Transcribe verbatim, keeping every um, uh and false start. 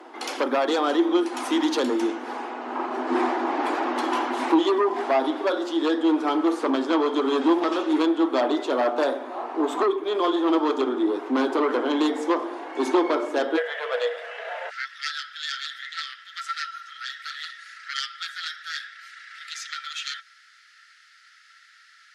पर गाड़ी हमारी बिल्कुल सीधी चलेगी। तो ये वो बारीकी वाली चीज़ है जो इंसान को समझना बहुत जरूरी है। जो मतलब इवन जो गाड़ी चलाता है उसको इतनी नॉलेज होना बहुत जरूरी है। मैं चलो डेफिनेटली इसको इसके ऊपर सेपरेट वीडियो बनेगी।